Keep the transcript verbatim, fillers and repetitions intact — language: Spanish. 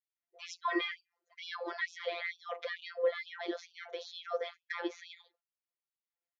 Dispone de un acelerador que regula la velocidad de giro del cabezal.